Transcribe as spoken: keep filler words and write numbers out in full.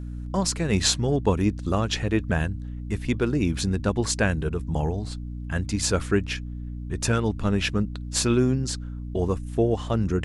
Ask any small-bodied, large-headed man if he believes in the double standard of morals, anti-suffrage, eternal punishment, saloons, or the four hundred